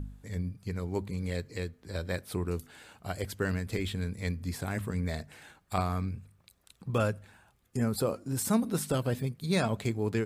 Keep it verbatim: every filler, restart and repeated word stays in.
and you know, looking at, at uh, that sort of uh, experimentation and, and deciphering that. Um, but, you know, so some of the stuff I think, yeah, okay, well, there,